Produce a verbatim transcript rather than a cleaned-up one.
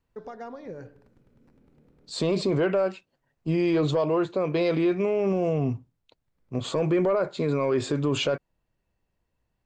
eu pagar amanhã. Sim, sim, verdade. E os valores também ali não, não, não são bem baratinhos, não. Esse do chat